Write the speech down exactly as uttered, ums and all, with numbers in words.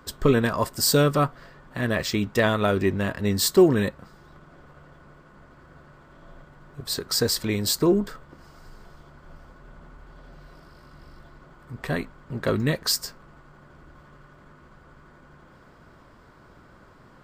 Just pulling it off the server and actually downloading that and installing it. We've successfully installed. Okay, and go next.